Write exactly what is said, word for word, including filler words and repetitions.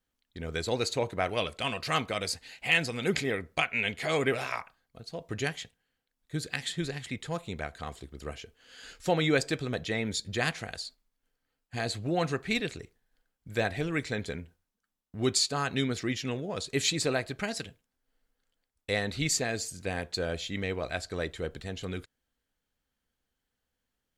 You know, there's all this talk about, well, if Donald Trump got his hands on the nuclear button and code, it, ah, well, it's all projection. Who's actually, who's actually talking about conflict with Russia? Former U S diplomat James Jatras has warned repeatedly that Hillary Clinton would start numerous regional wars if she's elected president. And he says that uh, she may well escalate to a potential nuclear